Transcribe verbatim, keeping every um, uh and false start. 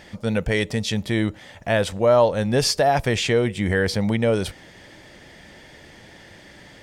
Something to pay attention to as well. And this staff has showed you, Harrison, we know this.